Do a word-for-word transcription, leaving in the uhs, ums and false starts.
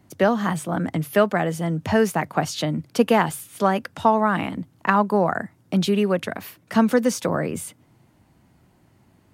Bill Haslam and Phil Bredesen posed that question to guests like Paul Ryan, Al Gore, and Judy Woodruff. Come for the stories.